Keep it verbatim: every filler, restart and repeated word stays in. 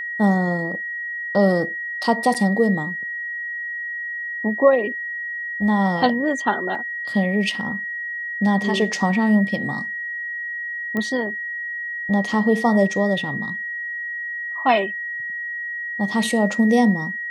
呃呃，它价钱贵吗？不贵，那很日常的，很日常。那它是嗯，床上用品吗？不是，那它会放在桌子上吗？会，那它需要充电吗？